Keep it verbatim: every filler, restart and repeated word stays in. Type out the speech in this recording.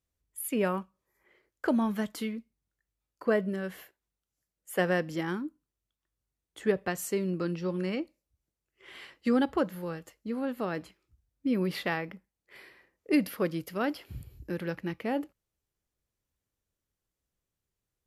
Szia! Comment vas-tu? Quoi de neuf? Ça va bien? Tu as passé une bonne journée? Jó napod volt? Jól vagy? Mi újság? Üdv, hogy itt vagy. Örülök neked.